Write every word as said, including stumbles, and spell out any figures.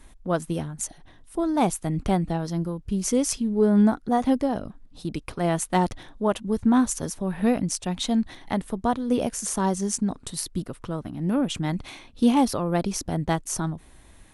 was the answer. For less than ten thousand gold pieces he will not let her go. He declares that, what with masters for her instruction and for bodily exercises, not to speak of clothing and nourishment, he has already spent that sum of